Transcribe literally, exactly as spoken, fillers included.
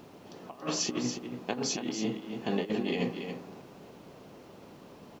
R C, M C E, and N E A.